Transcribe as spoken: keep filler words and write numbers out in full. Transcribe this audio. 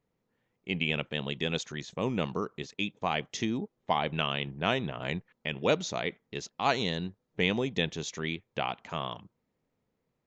Indiana Family Dentistry's phone number is eight five two, five nine nine nine, and website is I N family dentistry dot com.